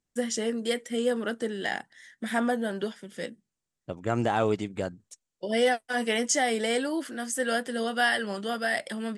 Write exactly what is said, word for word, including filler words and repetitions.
زهشان ديت هي مرات ال- محمد ممدوح في الفيلم. طب جامدة أوي دي بجد. وهي ما كانتش قايله له في نفس الوقت اللي هو بقى الموضوع بقى هما